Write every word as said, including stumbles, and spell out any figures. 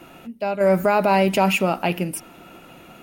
daughter of Rabbi Joshua Eichenson.